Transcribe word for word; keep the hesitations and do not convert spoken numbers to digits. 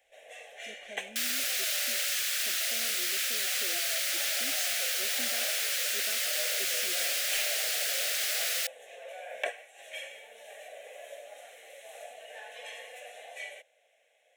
Le planning de speech comprend les localités de Spitz, Reichenbach, Ebach et Sieber.